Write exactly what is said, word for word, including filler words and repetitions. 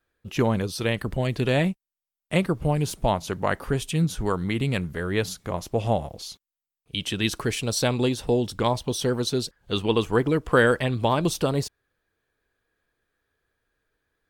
Join us at Anchor Point today. Anchor Point is sponsored by Christians who are meeting in various gospel halls. Each of these Christian assemblies holds gospel services as well as regular prayer and Bible studies.